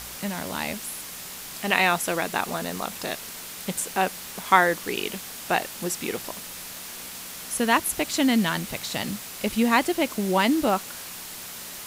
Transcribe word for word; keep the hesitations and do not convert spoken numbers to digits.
in our lives. And I also read that one and loved it. It's a hard read, but was beautiful. So that's fiction and nonfiction. If you had to pick one book